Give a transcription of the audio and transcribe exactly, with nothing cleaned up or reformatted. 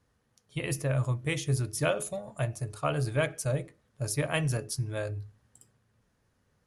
Hier ist der Europäische Sozialfonds ein zentrales Werkzeug, das wir einsetzen werden.